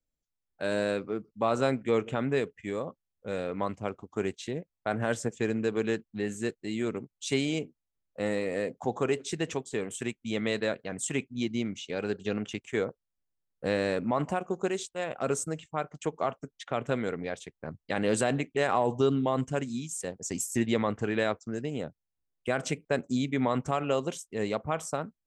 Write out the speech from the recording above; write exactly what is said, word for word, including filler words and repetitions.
Ee, bazen Görkem de yapıyor e, mantar kokoreçi. Ben her seferinde böyle lezzetle yiyorum. Şeyi e, kokoreççi de çok seviyorum. Sürekli yemeye de yani sürekli yediğim bir şey. Arada bir canım çekiyor. Ee, mantar kokoreçle arasındaki farkı çok artık çıkartamıyorum gerçekten. Yani özellikle aldığın mantar iyiyse, mesela istiridye mantarıyla yaptım dedin ya. Gerçekten iyi bir mantarla alır e, yaparsan